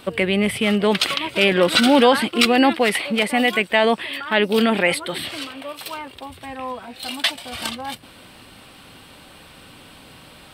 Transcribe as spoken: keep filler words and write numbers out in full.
lo que viene siendo eh, los muros, y bueno, pues ya se han detectado algunos restos. Pero estamos